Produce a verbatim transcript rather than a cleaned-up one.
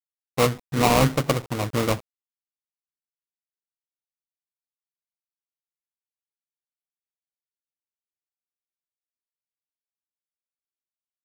Pues no, esta persona, pero